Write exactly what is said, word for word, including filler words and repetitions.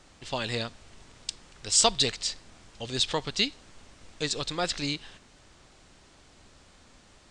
file here, the subject of this property is automatically